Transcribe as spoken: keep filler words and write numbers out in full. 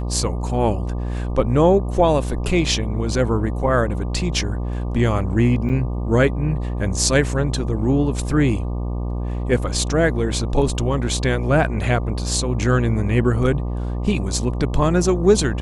so-called, but no qualification was ever required of a teacher beyond reading, writing, and ciphering to the rule of three. If a straggler supposed to understand Latin happened to sojourn in the neighborhood, he was looked upon as a wizard.